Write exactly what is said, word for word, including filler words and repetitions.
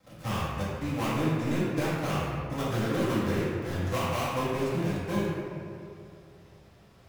com.